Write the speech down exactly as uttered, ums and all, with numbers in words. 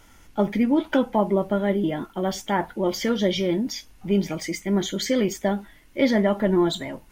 El tribut que el poble pagaria a l'Estat o als seus agents, dins del sistema socialista, és allò que no es veu.